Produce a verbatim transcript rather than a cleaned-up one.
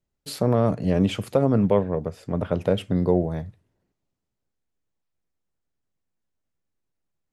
بس انا يعني شفتها من بره بس ما دخلتهاش من جوه يعني.